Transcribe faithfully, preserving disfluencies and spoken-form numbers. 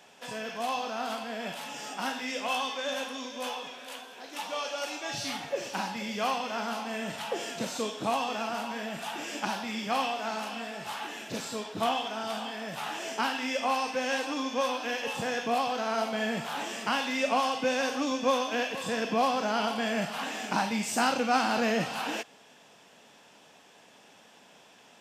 بارمه علی آب رو اگه جا داری بشین علی یارمه که سکارمه علی یارمه که سکارمه علی آب رو و اعتبارمه علی آب رو و اعتبارمه علی سروره